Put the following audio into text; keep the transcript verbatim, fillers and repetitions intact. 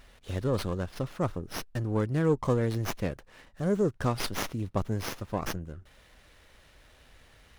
He had also left off ruffles, and wore narrow collars instead, and little cuffs with sleeve buttons to fasten them.